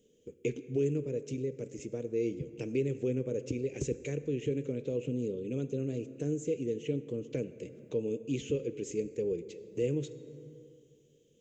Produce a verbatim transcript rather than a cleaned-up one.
Es bueno para Chile participar de ello. También es bueno para Chile acercar posiciones con Estados Unidos y no mantener una distancia y tensión constante, como hizo el presidente Boric. Debemos